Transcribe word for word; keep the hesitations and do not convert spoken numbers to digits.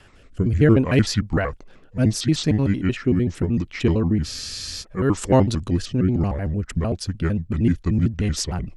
From here an icy breath, unceasingly issuing from the chiller, there forms a glistening rime which melts again beneath the midday sun.